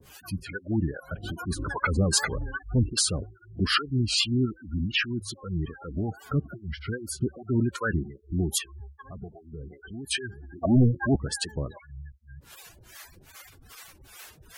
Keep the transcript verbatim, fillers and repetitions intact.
В Тифлигуре архиепископа Казанского он писал: душевные силы увеличиваются по мере того, как уменьшается удовлетворение плоти. Об обладании плоти думал Лука Степанов.